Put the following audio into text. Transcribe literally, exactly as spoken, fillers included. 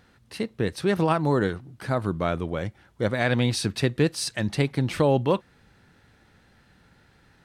Tidbits. We have a lot more to cover, by the way. We have Adam Ace of Tidbits and Take Control book.